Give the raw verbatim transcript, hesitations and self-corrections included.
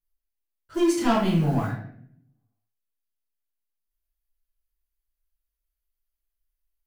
Please tell me more.